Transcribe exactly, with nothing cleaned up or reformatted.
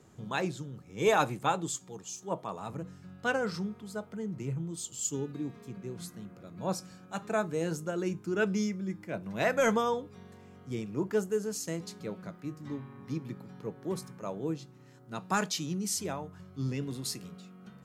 mais um Reavivados por Sua Palavra, para juntos aprendermos sobre o que Deus tem para nós através da leitura bíblica, não é, meu irmão? E em Lucas dezessete, que é o capítulo bíblico proposto para hoje, na parte inicial, lemos o seguinte: